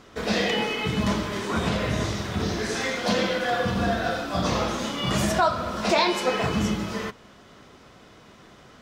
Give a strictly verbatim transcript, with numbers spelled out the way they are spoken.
This is called dance workouts.